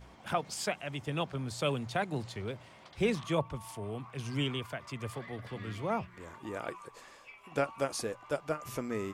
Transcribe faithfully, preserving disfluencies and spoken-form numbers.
helped set everything up and was so integral to it, his drop of form has really affected the football club as well. Yeah, yeah, I, that that's it. That that for me